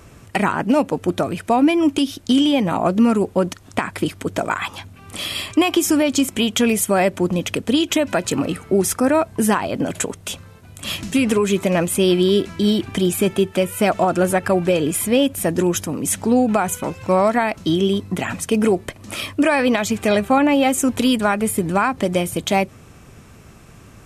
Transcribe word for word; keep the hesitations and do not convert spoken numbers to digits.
radno, poput ovih pomenutih, ili je na odmoru od takvih putovanja. Neki su već ispričali svoje putničke priče, pa ćemo ih uskoro zajedno čuti. Pridružite nam se i vi i prisjetite se odlazaka u beli svet sa društvom iz kluba, s folklora ili dramske grupe. Brojevi naših telefona jesu tri dvadeset dva pedeset četiri